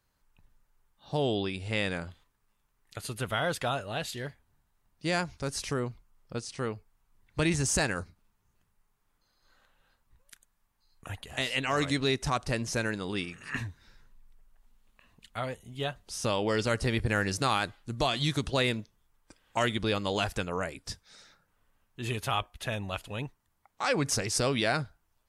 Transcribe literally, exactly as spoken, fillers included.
Holy Hannah. That's what Tavares got last year. Yeah, that's true. That's true. But he's a center. I guess. And, and arguably right. a top ten center in the league. All right, yeah. So, whereas Artemi Panarin is not, but you could play him arguably on the left and the right. Is he a top ten left wing? I would say so, yeah.